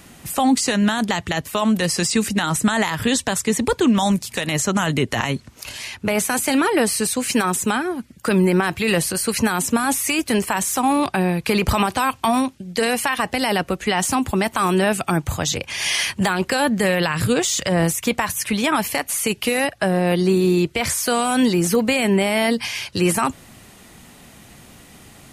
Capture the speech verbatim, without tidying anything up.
fonctionnement de la plateforme de sociofinancement, la ruche, parce que c'est pas tout le monde qui connaît ça dans le détail. Ben essentiellement, le sociofinancement, communément appelé le sociofinancement, c'est une façon euh, que les promoteurs ont de faire appel à la population pour mettre en œuvre un projet. Dans le cas de la ruche, euh, ce qui est particulier, en fait, c'est que euh, les personnes, les O B N L, les entreprises,